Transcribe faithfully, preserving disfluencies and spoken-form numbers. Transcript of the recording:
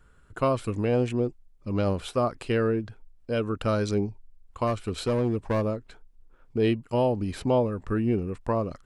cost of management, amount of stock carried, advertising, cost of selling the product may all be smaller per unit of product.